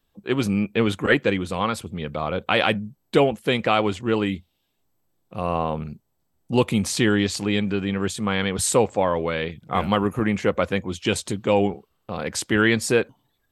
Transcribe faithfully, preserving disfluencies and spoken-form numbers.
it was it was great that he was honest with me about it. I, I don't think I was really um, looking seriously into the University of Miami. It was so far away. Yeah. Um, my recruiting trip, I think, was just to go uh, experience it.